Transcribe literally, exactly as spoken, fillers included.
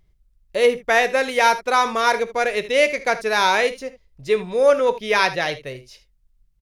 एहि पैदल यात्रा मार्ग पर एतेक कचरा अछि जे मोन ओकिया जाइत अछि।